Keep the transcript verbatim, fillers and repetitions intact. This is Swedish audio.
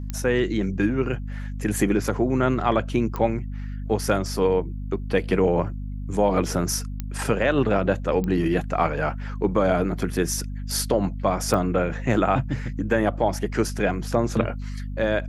sig i en bur till civilisationen, alla King Kong. Och sen så upptäcker då varelsens föräldrar detta och blir ju jättearga och börjar naturligtvis stompa sönder hela den japanska kustremsan sådär. Eh,